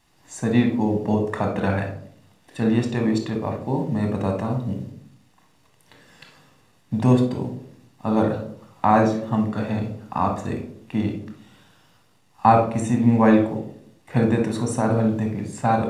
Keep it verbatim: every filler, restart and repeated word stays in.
शरीर को बहुत खतरा है। चलिए स्टेप बाई स्टेप आपको मैं बताता हूँ। दोस्तों, अगर आज हम कहें आपसे कि आप किसी भी मोबाइल को खरीदे तो उसका सार वैल्यू देखिए, सार